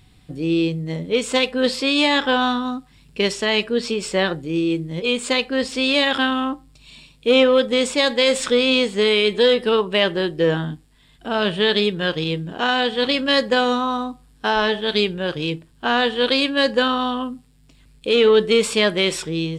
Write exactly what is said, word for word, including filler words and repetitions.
Dine, et cinq ou six harengs, que cinq ou six sardines, et cinq ou six harengs, et au dessert des cerises et deux gros verres de daim. Ah, je rime, rime, ah, je rime dans, ah, je rime, rime, ah, je rime dans, et au dessert des cerises